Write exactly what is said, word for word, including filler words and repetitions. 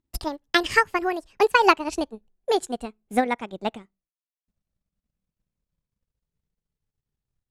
Creme, ein Hauch von Honig und zwei lockere Schnitten. Milchschnitte. So locker geht lecker.